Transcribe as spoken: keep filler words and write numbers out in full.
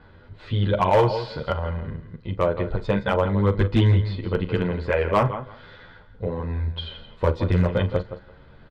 viel aus, ähm, über den Patienten aber nur bedingt über die Gerinnung selber. Und wollt ihr dem noch etwas